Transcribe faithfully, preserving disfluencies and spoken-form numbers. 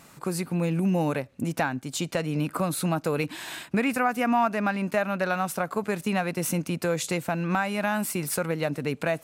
così come l'umore di tanti cittadini consumatori. Ben ritrovati a Modem. All'interno della nostra copertina avete sentito Stefan Meyerans, il sorvegliante dei prezzi